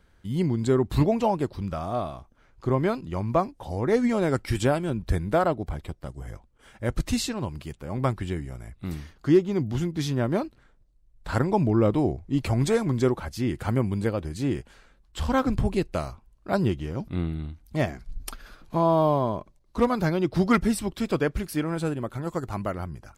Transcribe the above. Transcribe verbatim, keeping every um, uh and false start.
이 문제로 불공정하게 군다. 그러면 연방거래위원회가 규제하면 된다라고 밝혔다고 해요. 에프티씨로 넘기겠다. 연방규제위원회. 음. 그 얘기는 무슨 뜻이냐면 다른 건 몰라도 이 경제의 문제로 가지 가면 문제가 되지 철학은 포기했다라는 얘기예요. 음. 예. 어, 그러면 당연히 구글, 페이스북, 트위터, 넷플릭스 이런 회사들이 막 강력하게 반발을 합니다.